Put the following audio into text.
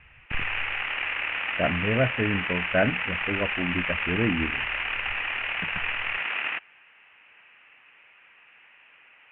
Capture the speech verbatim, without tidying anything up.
També va ser important la seva publicació de llibres.